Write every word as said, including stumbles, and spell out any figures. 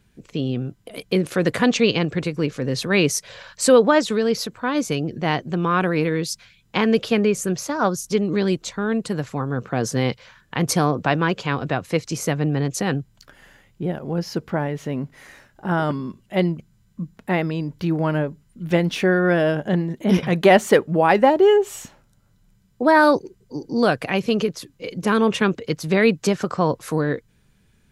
theme in, for the country and particularly for this race. So it was really surprising that the moderators and the candidates themselves didn't really turn to the former president until, by my count, about fifty-seven minutes in. Yeah, it was surprising. Um, and I mean, do you want to venture a, an, a guess at why that is? Well, look, I think it's Donald Trump. It's very difficult for